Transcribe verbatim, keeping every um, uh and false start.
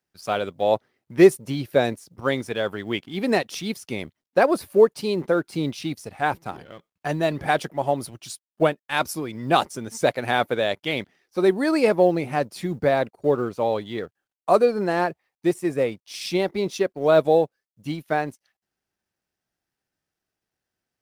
side of the ball. This defense brings it every week. Even that Chiefs game, that was fourteen thirteen Chiefs at halftime. Yep. And then Patrick Mahomes just went absolutely nuts in the second half of that game. So they really have only had two bad quarters all year. Other than that, this is a championship level defense.